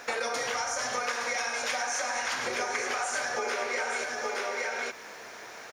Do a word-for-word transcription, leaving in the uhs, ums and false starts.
¿Qué es lo que pasa en Colombia, mi casa? ¿Qué es lo que pasa en Colombia, mi Colombia, mi